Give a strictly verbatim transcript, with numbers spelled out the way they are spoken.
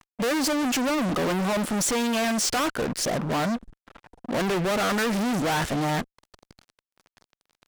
"There's old Jerome going home from seeing Anne Stockard," said one. "Wonder what on earth he's laughing at."